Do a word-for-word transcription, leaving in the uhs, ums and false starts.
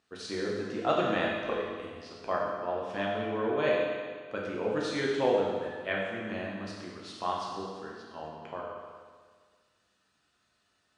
overseer that the other man put in his apartment while the family were away. But the overseer told him that every man must be responsible for his own part.